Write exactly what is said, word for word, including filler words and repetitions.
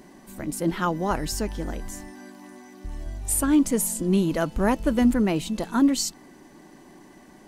difference in how water circulates. Scientists need a breadth of information to understand